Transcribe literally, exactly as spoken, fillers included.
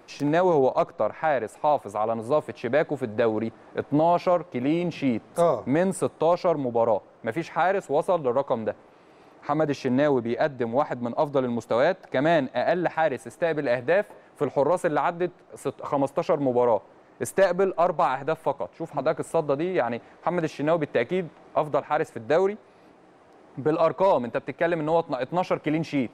الشناوي هو اكتر حارس حافظ على نظافه شباكه في الدوري، اتناشر كلين شيت أوه. من ستاشر مباراه، مفيش حارس وصل للرقم ده. محمد الشناوي بيقدم واحد من افضل المستويات، كمان اقل حارس استقبل اهداف في الحراس اللي عدت خمستاشر مباراه، استقبل اربع اهداف فقط. شوف حضرتك الصده دي، يعني محمد الشناوي بالتاكيد افضل حارس في الدوري. بالارقام انت بتتكلم ان هو اتناشر كلين شيت،